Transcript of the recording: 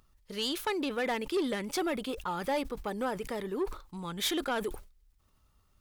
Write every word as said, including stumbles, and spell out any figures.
Refund ఇవ్వడానికి లంచం అడిగే ఆదాయపు పన్ను అధికారులు మనుషులు కాదు.